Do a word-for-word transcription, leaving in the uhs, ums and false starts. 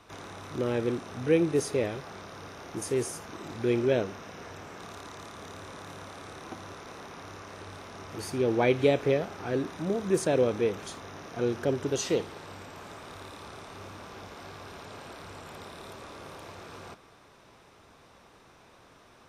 Now I will bring this here. This is doing well. You see a wide gap here. I'll move this arrow a bit. I'll come to the shape.